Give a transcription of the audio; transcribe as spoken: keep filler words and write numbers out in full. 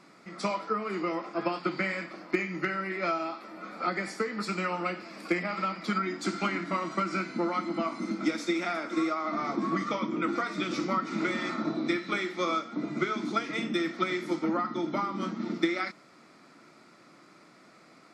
You talked earlier about, about the band being very, uh, I guess, famous in their own right. They have an opportunity to play in front of President Barack Obama. Yes, they have. They are, uh, we call them the Presidential Marching Band. They play for Bill Clinton. They play for Barack Obama. They actually